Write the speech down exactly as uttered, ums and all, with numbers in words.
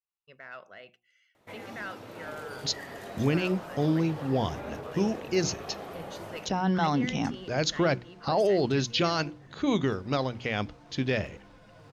about, like, think about your winning only one. Who is it? Like, John Mellencamp. That's correct. How old is John Cougar Mellencamp today?